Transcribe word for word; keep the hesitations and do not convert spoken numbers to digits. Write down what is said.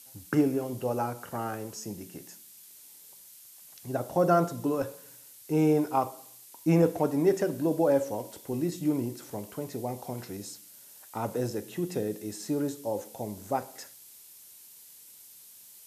billion dollar crime syndicate. In accordance in a, in a coordinated global effort, police units from twenty-one countries have executed a series of covert